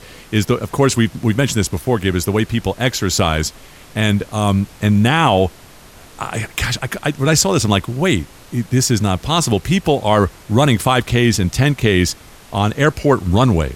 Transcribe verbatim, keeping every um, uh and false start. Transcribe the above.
is, the, of course, we've, we've mentioned this before, Gib, is the way people exercise. And um, and now, I, gosh, I, I, when I saw this, I'm like, wait, this is not possible. People are running five Ks and ten Ks on airport runways.